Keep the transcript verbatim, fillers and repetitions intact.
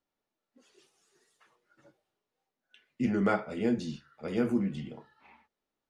Il ne m'a rien dit, rien voulu dire.